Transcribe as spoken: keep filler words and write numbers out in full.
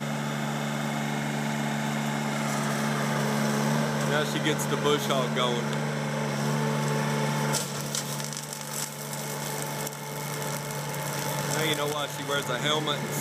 Now she gets the bush hog going. Now you know why she wears a helmet and